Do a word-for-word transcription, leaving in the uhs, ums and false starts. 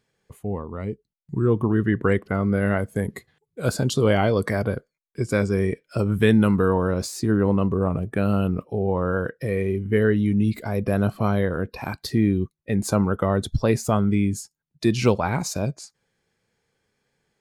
before, right? Real groovy breakdown there. I think essentially the way I look at it is as a, a V I N number or a serial number on a gun or a very unique identifier or tattoo in some regards placed on these digital assets.